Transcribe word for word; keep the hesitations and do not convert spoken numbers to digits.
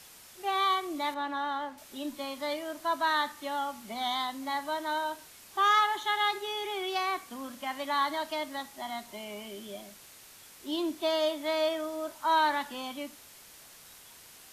Benne van az intéző úr kabátja, benne van a páros aranygyűrűje, turkevi lánya kedves szeretője. Intéző úr, arra kérjük,